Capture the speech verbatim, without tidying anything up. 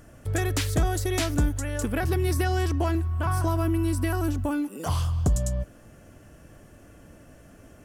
Перед все серьезно, ты вряд ли мне сделаешь больно, словами не сделаешь больно.